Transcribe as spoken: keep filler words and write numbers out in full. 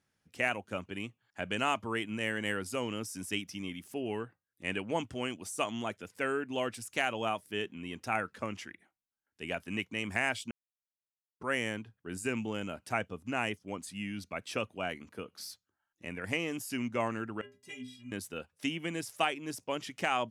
Cattle Company had been operating there in Arizona since eighteen eighty-four, and at one point was something like the third largest cattle outfit in the entire country. They got the nickname Hash Knife brand, resembling a type of knife once used by chuck wagon cooks. And their hands soon garnered a reputation as the thievingest, fightingest bunch of cowboys